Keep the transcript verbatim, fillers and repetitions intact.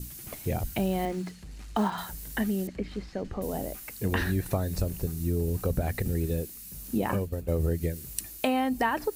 Yeah. And, oh, I mean, it's just so poetic. And when you find something, you'll go back and read it yeah. over and over again. And that's what